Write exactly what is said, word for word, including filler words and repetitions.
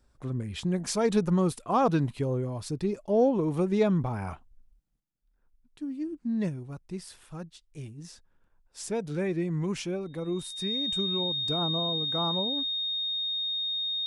Proclamation excited the most ardent curiosity all over the Empire. "Do you know what this fudge is?" said Lady Mushel Garusti to Lord Darnall Garnall.